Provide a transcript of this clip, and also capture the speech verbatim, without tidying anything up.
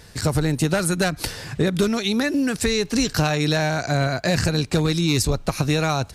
إيقاف الانتظار زاد يبدو أنه إيمان في طريقها إلى آخر الكواليس والتحضيرات